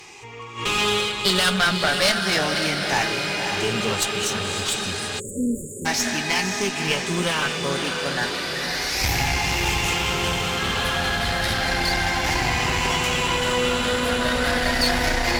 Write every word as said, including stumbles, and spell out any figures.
La mamba verde oriental. Tengo las pisadas. Fascinante criatura arborícola.